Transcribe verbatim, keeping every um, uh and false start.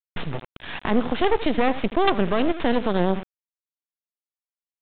אני חושבת שזה הסיפור, אבל בואי נצא לברר.